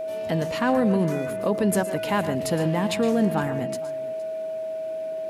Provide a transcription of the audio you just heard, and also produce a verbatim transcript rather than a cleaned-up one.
and the power moonroof opens up the cabin to the natural environment.